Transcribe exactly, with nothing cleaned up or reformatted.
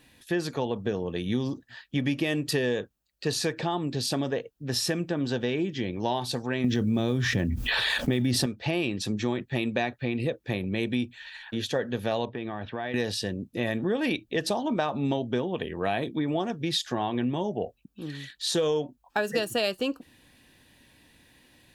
physical ability. You you begin to to succumb to some of the, the symptoms of aging, loss of range of motion, maybe some pain, some joint pain, back pain, hip pain. Maybe you start developing arthritis. And, and really, it's all about mobility, right? We want to be strong and mobile. Mm-hmm. So I was going to say, I think